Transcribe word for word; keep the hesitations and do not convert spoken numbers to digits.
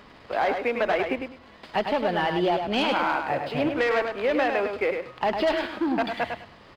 Ice cream बनाई थी। अच्छा बना लिया आपने? हाँ, तीन फ्लेवर किए मैंने उसके। अच्छा